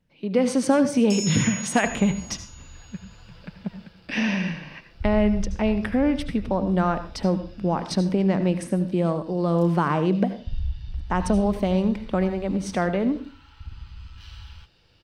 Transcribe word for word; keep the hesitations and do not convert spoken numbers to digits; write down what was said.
he disassociated for a second. And I encourage people not to watch something that makes them feel low vibe. That's a whole thing. Don't even get me started.